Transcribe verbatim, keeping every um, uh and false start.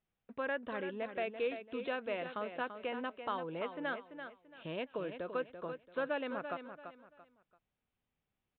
परत धाडिल्लें पॅकेज तुज्या वॅरहावसाक केन्ना पावलेंच ना हें कळटकच कच्च जालें म्हाका.